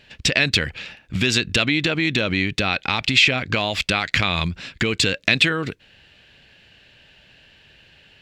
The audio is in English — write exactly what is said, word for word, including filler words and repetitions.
To enter, visit w w w dot optishot golf dot com. Go to Enter.